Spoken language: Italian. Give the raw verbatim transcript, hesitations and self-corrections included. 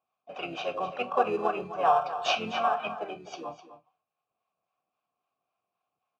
Attrice con piccoli ruoli in teatro, cinema e televisione.